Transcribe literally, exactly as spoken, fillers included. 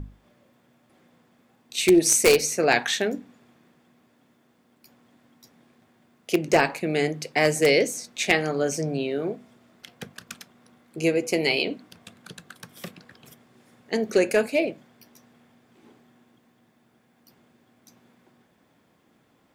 choose Save Selection, keep document as is, channel as a new, give it a name, and click OK.